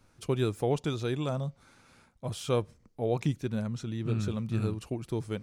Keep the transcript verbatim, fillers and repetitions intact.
Jeg tror, de havde forestillet sig et eller andet, og så overgik det nærmest alligevel, mm. selvom de mm. havde utrolig store forventninger.